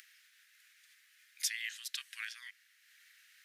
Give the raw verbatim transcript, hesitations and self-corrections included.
Sí, justo por eso